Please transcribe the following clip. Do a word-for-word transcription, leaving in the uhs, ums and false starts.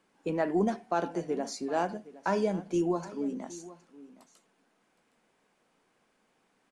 En algunas partes de la ciudad hay antiguas ruinas.